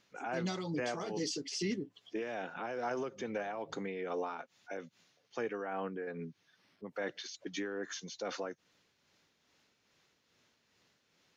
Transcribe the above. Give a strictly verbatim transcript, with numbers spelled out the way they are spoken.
They not only dabbled, tried, they succeeded. Yeah, I, I looked into alchemy a lot. I've played around and went back to spagyrics and stuff like